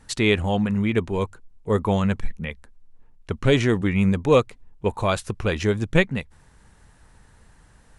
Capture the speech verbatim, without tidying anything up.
stay at home and read a book, or go on a picnic. The pleasure of reading the book will cost the pleasure of the picnic.